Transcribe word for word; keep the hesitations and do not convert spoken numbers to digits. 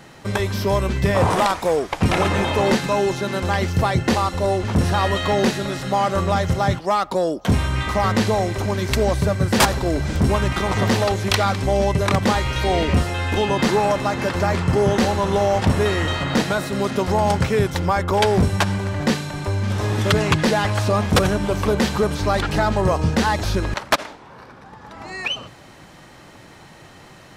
Make sure them dead loco. When you throw those in a knife fight, Paco. It's how it goes in this modern life like Rocco. Clock go, twenty-four seven cycle. When it comes to flows, you got more than a mic full. Pull abroad like a dyke bull on a long bid. Messing with the wrong kids, Michael. It ain't Jackson for him to flip scripts like camera action.